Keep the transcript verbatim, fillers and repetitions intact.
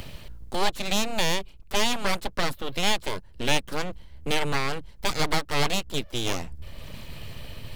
Coach लीन ने कई मंच प्रस्तुतियां च लेखन, निर्माण ते अदाकारी कीती है।